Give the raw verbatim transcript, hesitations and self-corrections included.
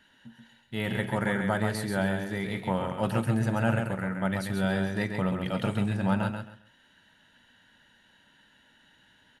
eh, recorrer varias ciudades de Ecuador, otro fin de semana recorrer varias ciudades de Colombia, otro fin de semana